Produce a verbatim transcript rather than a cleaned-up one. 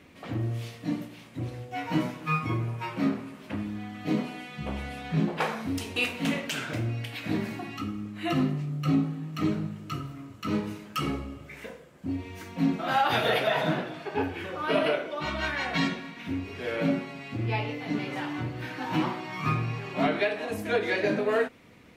Good. You guys got the word?